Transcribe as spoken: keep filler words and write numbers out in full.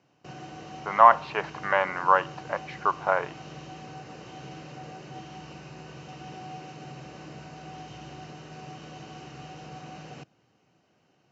The night shift men rate extra pay.